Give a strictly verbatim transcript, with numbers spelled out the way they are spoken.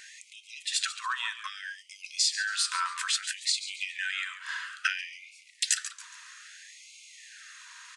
just to orient our listeners, um, for some folks who need to know you, um,